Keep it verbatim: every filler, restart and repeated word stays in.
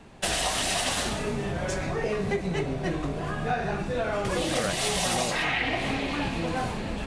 Guys, I'm still around.